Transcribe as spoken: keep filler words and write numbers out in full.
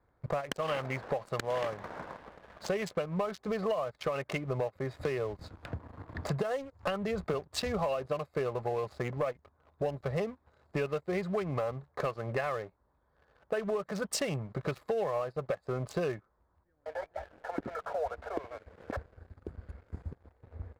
impact on Andy's bottom line. So he spent most of his life trying to keep them off his fields. Today, Andy has built two hides on a field of oilseed rape, one for him, the other for his wingman, cousin Gary. They work as a team because four eyes are better than two. Coming from the corner, two of them.